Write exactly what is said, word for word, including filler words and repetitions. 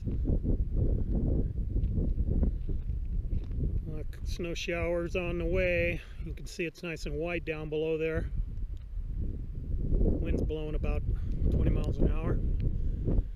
Snow showers on the way. You can see it's nice and white down below there. Wind's blowing about twenty miles an hour.